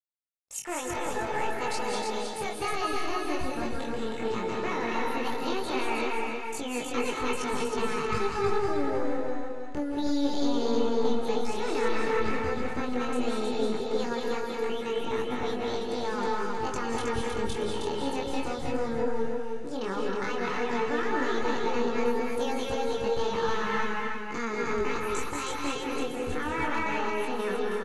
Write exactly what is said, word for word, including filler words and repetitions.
Scrolling to the lower section machine, so that is also people who can go down the road for the answer to other questions is that people who believe in things like QAnon, people who fundamentally feel like young agreement about the way they feel that Donald Trump has been treated. These are people who, you know, I would argue wrongly, but sincerely believe that they are um, oppressed by persons in power, whether it's, you know,